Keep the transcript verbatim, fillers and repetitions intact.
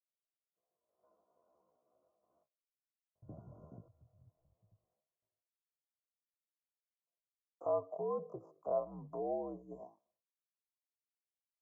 Погода в Тамбове.